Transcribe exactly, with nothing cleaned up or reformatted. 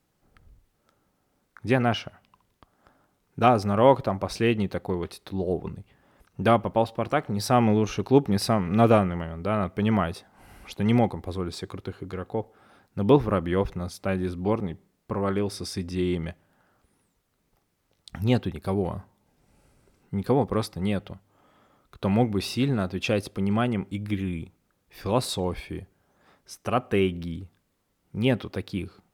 Где наша? Да, Знарок там последний такой вот титулованный. Да, попал в Спартак, не самый лучший клуб, не сам на данный момент, да, надо понимать, что не мог он позволить себе крутых игроков. Но был Воробьев на стадии сборной, провалился с идеями. Нету никого. Никого просто нету, кто мог бы сильно отвечать с пониманием игры, философии, стратегии. Нету таких.